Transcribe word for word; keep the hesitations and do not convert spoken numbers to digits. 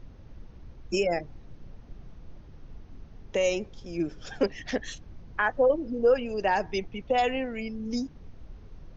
Yeah, thank you. At home, you know, you would have been preparing really